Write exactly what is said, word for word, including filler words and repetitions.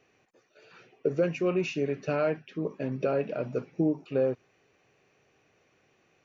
Eventually she retired too and died at the Poor Clare.